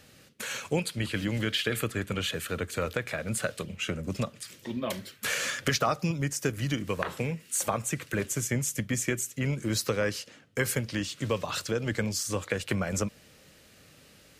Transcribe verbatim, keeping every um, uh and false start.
Und Michael Jung wird stellvertretender Chefredakteur der Kleinen Zeitung. Schönen guten Abend. Guten Abend. Wir starten mit der Videoüberwachung. zwanzig Plätze sind es, die bis jetzt in Österreich öffentlich überwacht werden. Wir können uns das auch gleich gemeinsam